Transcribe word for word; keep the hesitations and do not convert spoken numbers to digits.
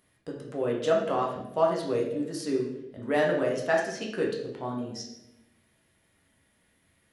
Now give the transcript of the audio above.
But the boy jumped off and fought his way through the Sioux and ran away as fast as he could to the Pawnees.